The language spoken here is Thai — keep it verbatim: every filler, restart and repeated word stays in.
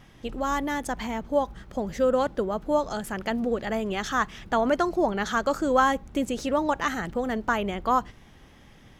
คิดว่าน่าจะแพ้พวกผงชูรสหรือว่าพวกเออสารกันบูดอะไรอย่างเงี้ยค่ะแต่ว่าไม่ต้องห่วงนะคะก็คือว่าจริงๆคิดว่างดอาหารพวกนั้นไปเนี่ยก็